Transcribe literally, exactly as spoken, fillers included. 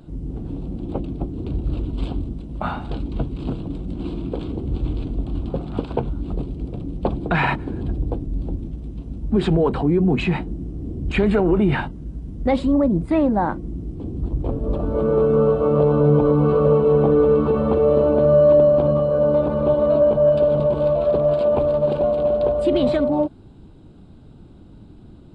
哎，为什么我头晕目眩，全身无力啊？那是因为你醉了。启禀圣姑。